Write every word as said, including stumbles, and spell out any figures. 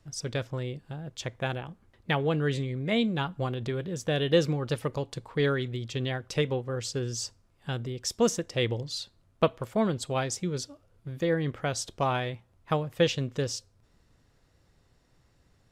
So definitely uh, check that out. Now, one reason you may not want to do it is that it is more difficult to query the generic table versus uh, the explicit tables. But performance-wise, he was very impressed by how efficient this